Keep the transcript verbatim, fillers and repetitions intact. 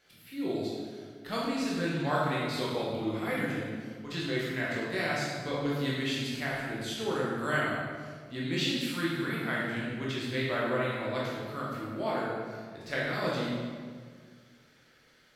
fuels, companies have been marketing so called blue hydrogen, which is made from natural gas, but with the emissions captured and stored underground. The emissions free green hydrogen, which is made by running an electrical current through water, the technology